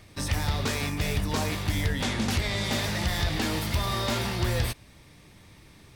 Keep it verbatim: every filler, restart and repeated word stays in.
How they make light beer, you can't have no fun with.